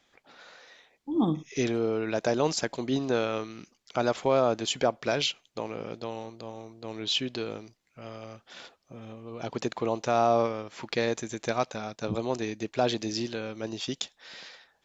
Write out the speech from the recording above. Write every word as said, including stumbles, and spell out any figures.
Hmm. Et le- la Thaïlande, ça combine euh, à la fois de superbes plages dans le, dans, dans- dans le sud, euh, euh, euh, à côté de Koh Lanta, euh, Phuket, et cetera. Tu as vraiment des, des plages et des îles euh, magnifiques.